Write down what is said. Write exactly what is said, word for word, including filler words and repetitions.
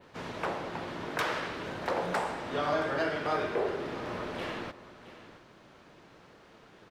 Y'all ever have anybody